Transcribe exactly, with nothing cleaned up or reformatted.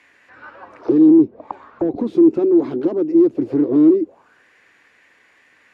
علمي وكسنتن وحقبض إيه في الفرعوني